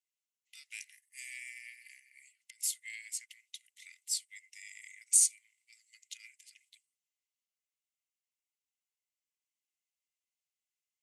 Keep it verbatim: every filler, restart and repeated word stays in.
Va bene, e io penso che sia pronto il pranzo, quindi adesso vado a mangiare, ti saluto.